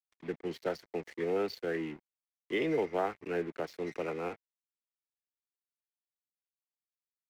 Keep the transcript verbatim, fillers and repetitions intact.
depositar essa confiança e e inovar na educação no Paraná.